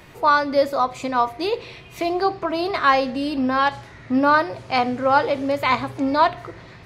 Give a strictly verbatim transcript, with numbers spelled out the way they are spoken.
found this option of the fingerprint I D not non-enroll. It means I have not